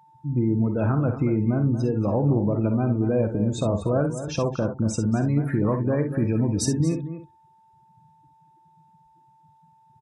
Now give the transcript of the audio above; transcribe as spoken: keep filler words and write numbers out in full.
بمداهمة منزل عضو برلمان ولاية نيو ساوث ويلز شوكت نسلماني في روكديل في جنوب سيدني.